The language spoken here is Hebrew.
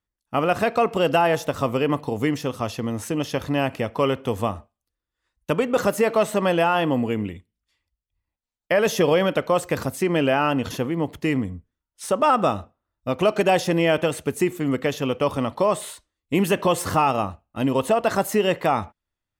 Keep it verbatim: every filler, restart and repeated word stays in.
אבל אחרי כל פרידה יש את החברים הקרובים שלך שמנסים לשכנע כי הכל לטובה. תביט בחצי הכוס המלאה, הם אומרים לי. אלה שרואים את הכוס כחצי מלאה נחשבים אופטימיים. סבבה, רק לא כדאי שנהיה יותר ספציפיים בקשר לתוכן הכוס. אם זה כוס חרה, אני רוצה אותה חצי ריקה.